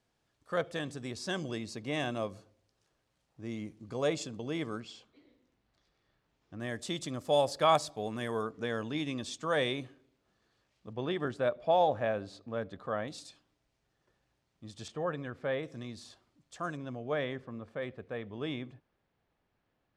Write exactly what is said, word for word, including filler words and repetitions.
crept into the assemblies again of the Galatian believers, and they are teaching a false gospel, and they were they are leading astray the believers that Paul has led to Christ. He's distorting their faith, and he's turning them away from the faith that they believed.